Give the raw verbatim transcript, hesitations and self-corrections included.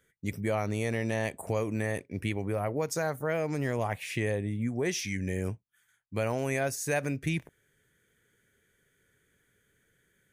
You can be on the internet quoting it and people be like, what's that from? And you're like, shit, you wish you knew. But only us seven people